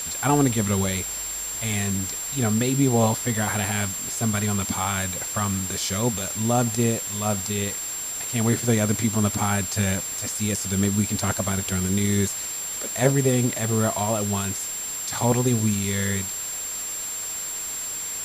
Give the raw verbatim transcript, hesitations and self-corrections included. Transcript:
I don't want to give it away. And, you know, maybe we'll figure out how to have somebody on the pod from the show, but loved it, loved it. I can't wait for the other people on the pod to, to see it so that maybe we can talk about it during the news. But Everything, Everywhere, All at Once, totally weird.